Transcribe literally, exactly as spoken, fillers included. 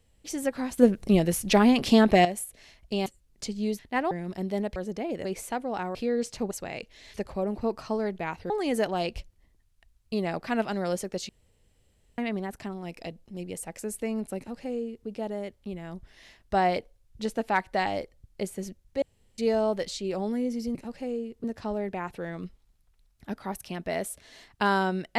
Spaces across the, you know, this giant campus, and to use not only room and then hours a day that waste several hours appears to this way. The quote unquote colored bathroom. Not only is it like, you know, kind of unrealistic that she, I mean, that's kind of like a, maybe a sexist thing. It's like, okay, we get it, you know, but just the fact that it's this big deal that she only is using, okay, in the colored bathroom across campus. Um,